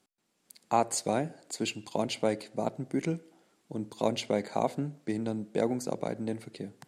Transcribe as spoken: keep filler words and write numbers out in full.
A zwei zwischen Braunschweig-Watenbüttel und Braunschweig Hafen behindern Bergungsarbeiten den Verkehr.